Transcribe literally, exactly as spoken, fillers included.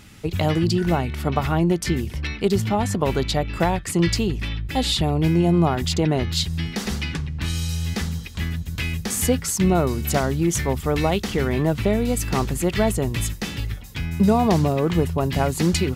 L E D light from behind the teeth, it is possible to check cracks in teeth, as shown in the enlarged image. Six modes are useful for light curing of various composite resins. Normal mode with one thousand two